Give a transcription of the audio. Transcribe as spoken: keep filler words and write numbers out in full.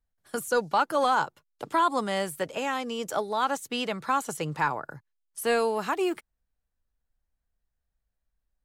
So buckle up. The problem is that A I needs a lot of speed and processing power. So how do you